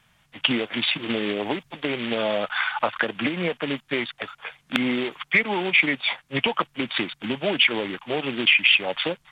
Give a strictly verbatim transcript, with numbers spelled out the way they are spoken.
такие агрессивные выпады, оскорбления полицейских. И в первую очередь не только полицейский, любой человек может защищаться.